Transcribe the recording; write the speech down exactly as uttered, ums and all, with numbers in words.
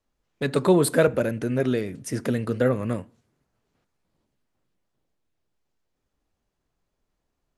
Me tocó buscar para entenderle si es que la encontraron o no.